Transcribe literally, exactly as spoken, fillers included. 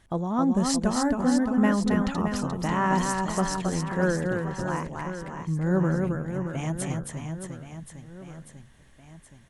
Along the star-glimmered mountain-tops, a vast clustering herd of black, murmuring, advancing, advancing, advancing, advancing.